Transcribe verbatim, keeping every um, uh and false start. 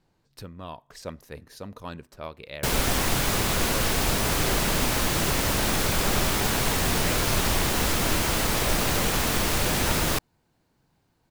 to mark something, some kind of target area.